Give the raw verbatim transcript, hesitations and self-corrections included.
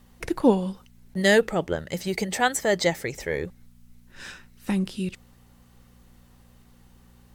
the call. No problem. If you can transfer Jeffrey through. Thank you.